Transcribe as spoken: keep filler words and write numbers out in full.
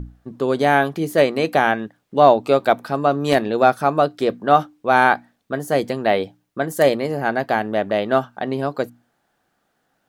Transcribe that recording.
ตัวอย่างที่ใช้ในการเว้าเกี่ยวกับคำว่าเมียนหรือว่าคำว่าเก็บเนาะว่ามันใช้จั่งใดมันใช้ในสถานการณ์แบบใดเนาะอันนี้เราก็